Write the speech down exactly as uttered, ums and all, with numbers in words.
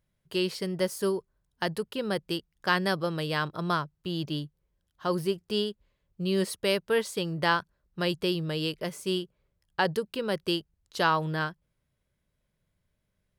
ꯀꯦꯁꯟꯗꯁꯨ ꯑꯗꯨꯛꯀꯤ ꯃꯇꯤꯛ ꯀꯥꯟꯅꯕ ꯃꯌꯥꯝ ꯑꯃ ꯄꯤꯔꯤ, ꯍꯧꯖꯤꯛꯇꯤ ꯅ꯭ꯌꯨꯁꯄꯦꯄꯔꯁꯤꯡꯗ ꯃꯩꯇꯩ ꯃꯌꯦꯛ ꯑꯁꯤ ꯑꯗꯨꯛꯀꯤ ꯃꯇꯤꯛ ꯆꯥꯎꯅ